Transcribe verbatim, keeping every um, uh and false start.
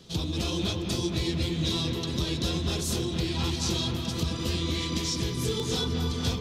حمرا ومكتوبة بالنار بيضا مرسومة عحشار